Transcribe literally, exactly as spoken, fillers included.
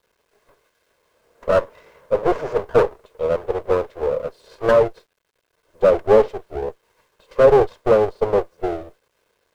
Right? And this is important, and I'm going to go into a, a slight digression here to try to explain some of the